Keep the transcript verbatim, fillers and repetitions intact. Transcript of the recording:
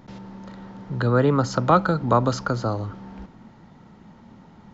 говорим о собаках баба сказала